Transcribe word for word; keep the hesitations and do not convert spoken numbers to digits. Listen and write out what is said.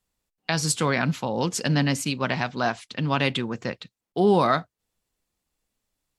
as the story unfolds, and then I see what I have left and what I do with it. Or